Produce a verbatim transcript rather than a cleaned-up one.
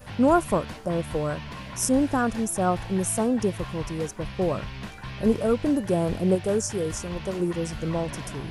Norfolk, therefore, soon found himself in the same difficulty as before, and he opened again a negotiation with the leaders of the multitude.